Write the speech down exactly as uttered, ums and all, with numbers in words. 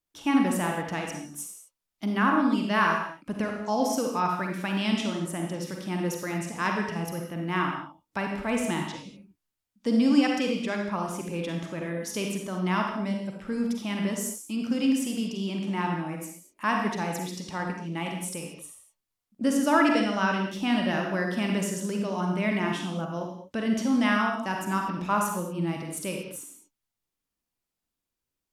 cannabis advertisements. And not only that, but they're also offering financial incentives for cannabis brands to advertise with them now by price matching. The newly updated drug policy page on Twitter states that they'll now permit approved cannabis, including C B D and cannabinoids, advertisers to target the United States. This has already been allowed in Canada, where cannabis is legal on their national level, but until now, that's not been possible in the United States.